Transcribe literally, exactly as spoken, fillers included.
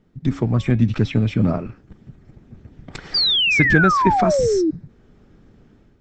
de formation et d'éducation nationale. Cette jeunesse fait face